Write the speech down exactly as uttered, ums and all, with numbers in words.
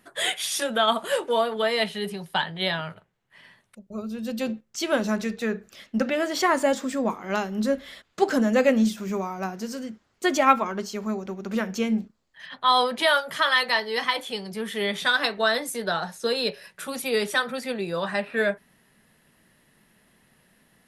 是的，我我也是挺烦这样的。我这这就基本上就就你都别说这下次再出去玩儿了，你这不可能再跟你一起出去玩儿了，这这在家玩儿的机会我都我都不想见你。哦，这样看来感觉还挺就是伤害关系的，所以出去像出去旅游还是